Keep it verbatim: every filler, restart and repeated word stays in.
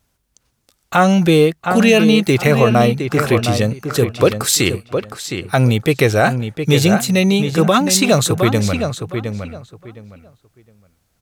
आं बे कुरियारनि दैथायहरनाय गोख्रैथिजों जोबोद खुसि। आंनि पेकेजआ मिजिं थिनायनि गोबां सिगां सौफैदोंमोन।